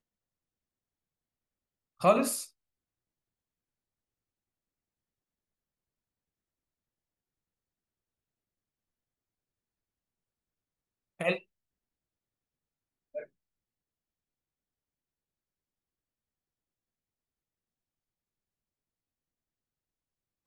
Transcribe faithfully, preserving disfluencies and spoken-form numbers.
خالص. حلو.